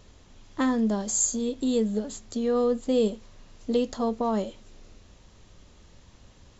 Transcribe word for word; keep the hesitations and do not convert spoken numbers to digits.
And she is still the little boy.